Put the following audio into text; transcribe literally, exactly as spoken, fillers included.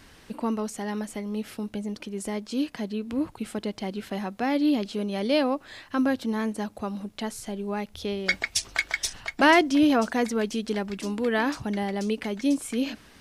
Ni kwamba usalama salimifu mpenzi msikilizaji, karibu kuifuata taarifa ya habari ya jioni ya leo ambayo tunaanza kwa muhtasari wake. Baadhi ya wakazi wa jiji la Bujumbura wanalalamika jinsi